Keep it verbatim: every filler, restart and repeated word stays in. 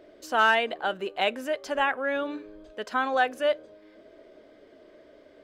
side of the exit to that room, the tunnel exit.